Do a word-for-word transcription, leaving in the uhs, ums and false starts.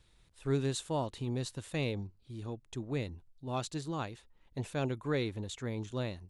Through this fault he missed the fame he hoped to win, lost his life, and found a grave in a strange land.